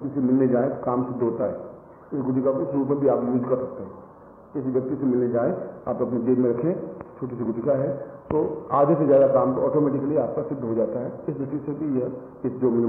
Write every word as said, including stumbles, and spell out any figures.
किसी मिलने जाए काम सिद्ध होता है। इस गुड़ी का उस रूप में भी आप यूज कर सकते हैं। किसी व्यक्ति से मिलने जाए, आप अपनी जेब में रखें, छोटी सी गुटिका है, तो आधे से ज्यादा काम तो ऑटोमेटिकली आपका सिद्ध हो जाता है। इस दृष्टि से भी यह इस जो